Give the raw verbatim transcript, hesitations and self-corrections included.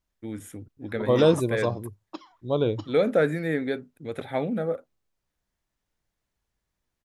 فلوس هو وجماهير لازم يا واستاد. صاحبي، امال ايه؟ لو انتوا عايزين ايه بجد، ما ترحمونا بقى.